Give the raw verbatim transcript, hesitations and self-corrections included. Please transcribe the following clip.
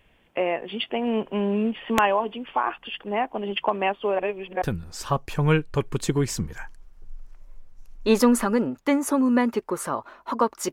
에, a gente tem um, um índice maior de infartos, né? Quando a gente começa o horário de 사평을 덧붙이고 있습니다. 이종성은 뜬 소문만 듣고서 허겁지겁